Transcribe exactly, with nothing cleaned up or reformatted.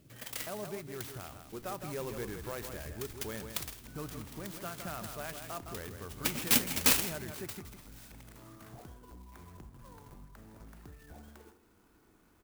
Elevate your style without the elevated price tag with Quince. Go to quince dot com slash upgrade for free shipping and three hundred sixty...